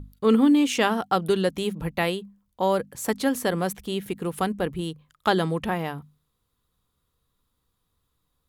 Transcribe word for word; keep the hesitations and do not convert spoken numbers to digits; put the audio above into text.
उन्होंने शाह अब्दुल लतीफ़ भट्टाई और सचल सरमस्त की फ़िक्र व फ़न पर भी क़लम उठाया।